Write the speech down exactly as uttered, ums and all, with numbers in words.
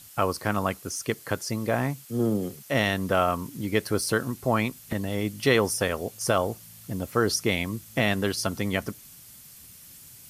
I was kind of like the skip cutscene guy. Mm. And um, you get to a certain point in a jail cell, cell in the first game, and there's something you have to